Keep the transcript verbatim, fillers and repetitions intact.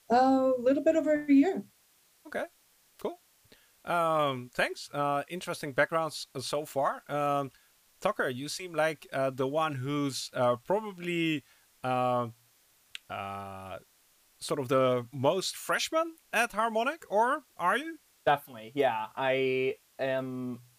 A little bit over a year. Okay, cool. Um, thanks. Uh, interesting backgrounds uh, so far. Um, Tucker, you seem like uh, the one who's uh, probably uh, uh, sort of the most freshman at Harmonic, or are you? Definitely, yeah. I am